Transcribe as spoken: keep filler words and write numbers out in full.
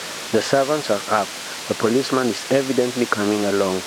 The servants are up. The policeman is evidently coming along.